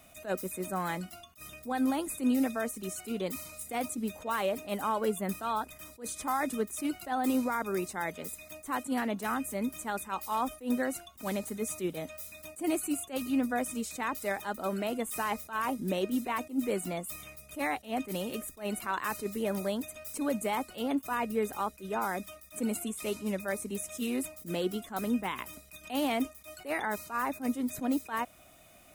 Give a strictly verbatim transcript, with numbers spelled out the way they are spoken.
focuses on. One Langston University student, said to be quiet and always in thought, was charged with two felony robbery charges. Tatiana Johnson tells how all fingers pointed to the student. Tennessee State University's chapter of Omega Psi-Phi may be back in business. Kara Anthony explains how after being linked to a death and five years off the yard, Tennessee State University's Qs may be coming back. And there are five hundred twenty-five